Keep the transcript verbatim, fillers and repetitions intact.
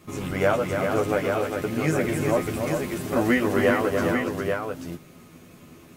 in reality. Because like, like the music is not the music is a real reality. Real reality.